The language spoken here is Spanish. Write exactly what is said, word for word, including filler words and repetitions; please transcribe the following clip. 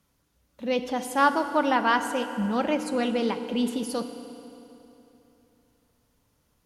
Rechazado por la base no resuelve la crisis social.